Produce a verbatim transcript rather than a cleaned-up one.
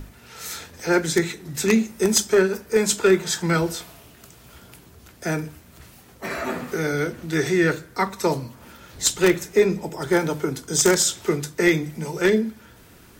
Er hebben zich drie insprekers gemeld. En uh, de heer Aktan spreekt in op agenda punt zes punt honderdéén.